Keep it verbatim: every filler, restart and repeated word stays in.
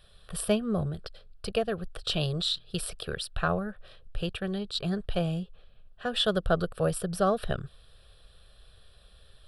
The same moment, together with the change, he secures power, patronage, and pay. How shall the public voice absolve him?